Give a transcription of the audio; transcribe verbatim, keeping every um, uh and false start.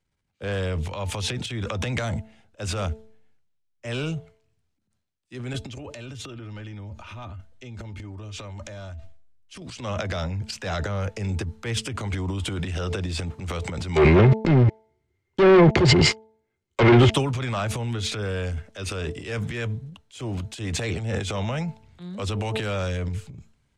øh, og for sindssygt. Og dengang, altså, alle, jeg vil næsten tro, alle, der sidder lidt med lige nu, har en computer, som er tusinder af gange stærkere end det bedste computerudstyr, de havde, da de sendte den første mand til månen. Mm. Jo, jo, præcis. Og vil du stole på din iPhone, hvis... Øh, altså, jeg, jeg tog til Italien her i sommer, ikke? Mm. Og så brugte jeg... Øh,